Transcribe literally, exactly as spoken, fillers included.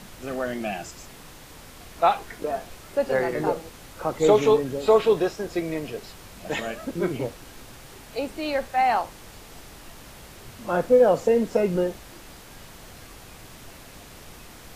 They're wearing masks. Uh, yeah. Such a nice Caucasian social ninja. Social distancing ninjas. That's right. A C or fail? My fail, same segment.